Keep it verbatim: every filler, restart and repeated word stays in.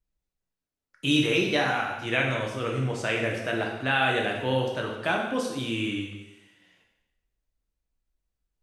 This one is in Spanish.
Y de ahí ya tirarnos nosotros mismos a ir a visitar las playas, la costa, los campos y